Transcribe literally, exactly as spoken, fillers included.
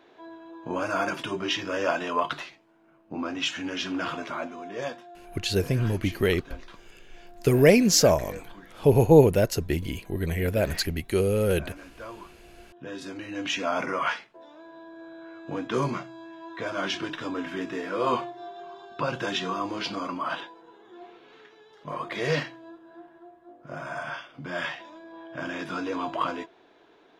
وانا عرفته باش يضيع لي وقتي ومانيش في نجم نخلط على الولاد. Which is I think Moby Grape. The Rain Song. Oh, oh, that's a biggie. We're gonna hear that and it's gonna be good. لازم نمشي على روحي. وانتم كان عجبتكم الفيديو بارتاجيوها مش نورمال. اوكي؟ آه باهي. انا يظل ما بقالي